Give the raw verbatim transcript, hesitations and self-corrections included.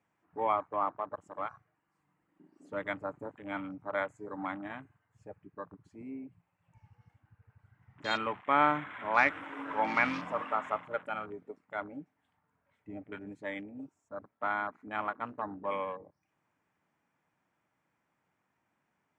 toko atau apa terserah, sesuaikan saja dengan variasi rumahnya. Siap diproduksi. Jangan lupa like, komen, serta subscribe channel YouTube kami di Mobil Indonesia ini, serta nyalakan tombol